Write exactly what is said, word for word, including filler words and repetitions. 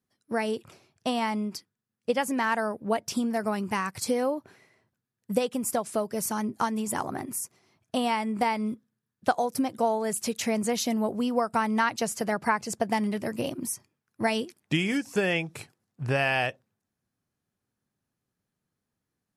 right? And it doesn't matter what team they're going back to, they can still focus on on these elements. And then the ultimate goal is to transition what we work on not just to their practice, but then into their games, right? Do you think that